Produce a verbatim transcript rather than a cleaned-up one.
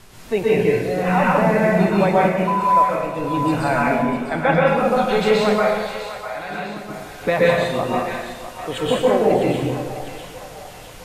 Think is, how bad do you white people stop to give you higher? And better than the British right? Better.